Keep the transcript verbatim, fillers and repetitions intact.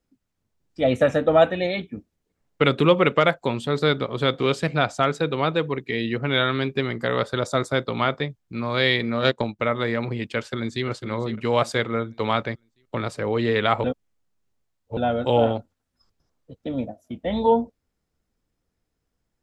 Si hay salsa de tomate, le echo. Pero tú lo preparas con salsa de tomate, o sea, tú haces la salsa de tomate porque yo generalmente me encargo de hacer la salsa de tomate, no de, no de comprarla, digamos, y echársela encima, sino yo hacer el tomate con la cebolla y el ajo. La, O, la verdad o, es que mira, si tengo